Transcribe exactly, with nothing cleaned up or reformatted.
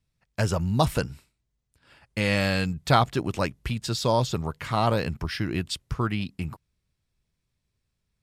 as a muffin and topped it with like pizza sauce and ricotta and prosciutto. It's pretty incredible.